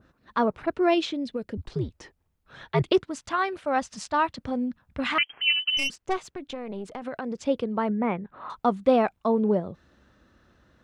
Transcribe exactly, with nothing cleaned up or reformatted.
our preparations were complete, and it was time for us to start upon perhaps the most desperate journeys ever undertaken by men of their own will.